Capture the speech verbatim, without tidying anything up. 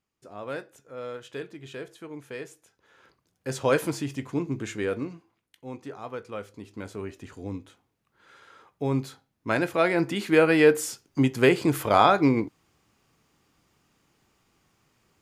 Arbeit äh, stellt die Geschäftsführung fest, es häufen sich die Kundenbeschwerden und die Arbeit läuft nicht mehr so richtig rund. Und meine Frage an dich wäre jetzt, mit welchen Fragen